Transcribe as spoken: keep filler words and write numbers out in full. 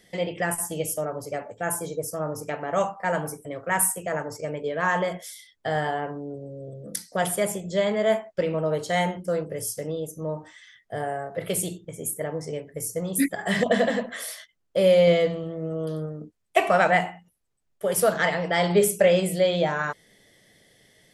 generi classici che sono la musica, classici che sono la musica barocca, la musica neoclassica, la musica medievale, ehm, qualsiasi genere, primo Novecento, impressionismo, eh, perché sì, esiste la musica impressionista. E, e poi vabbè, puoi suonare anche da Elvis Presley a